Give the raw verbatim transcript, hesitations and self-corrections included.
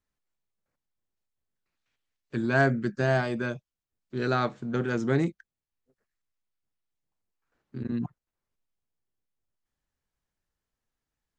اللاعب بتاعي ده بيلعب في الدوري الأسباني. مم.